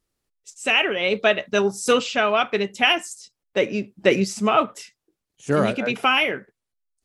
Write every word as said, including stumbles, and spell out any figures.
Saturday, but they'll still show up in a test that you that you smoked. Sure, and you could I, be fired.